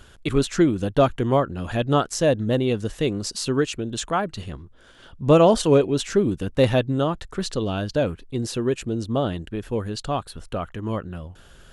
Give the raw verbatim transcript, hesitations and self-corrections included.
It was true that Doctor Martineau had not said many of the things Sir Richmond described to him, but also it was true that they had not crystallized out in Sir Richmond's mind before his talks with Doctor Martineau.